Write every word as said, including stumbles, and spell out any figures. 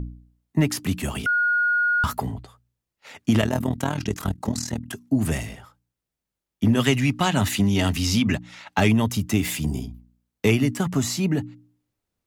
n'explique rien. Par contre, il a l'avantage d'être un concept ouvert. Il ne réduit pas l'infini invisible à une entité finie, et il est impossible